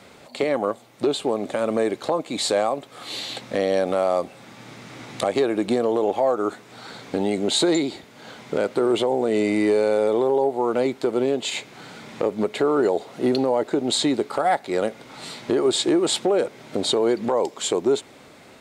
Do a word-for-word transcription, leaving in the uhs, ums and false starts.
camera. This one kind of made a clunky sound, and uh, I hit it again a little harder, and you can see that there's only uh, a little over an eighth of an inch of material. Even though I couldn't see the crack in it, it was it was split, and so it broke. So this